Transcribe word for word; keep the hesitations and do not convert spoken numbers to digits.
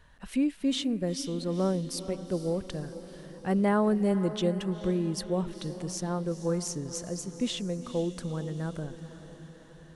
A few fishing vessels alone specked the water, and now and then the gentle breeze wafted the sound of voices as the fishermen called to one another.